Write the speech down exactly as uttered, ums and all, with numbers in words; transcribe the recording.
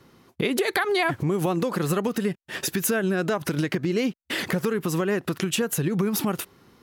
Иди ко мне! Мы в Вандок разработали специальный адаптер для кабелей, который позволяет подключаться любым смартфоном.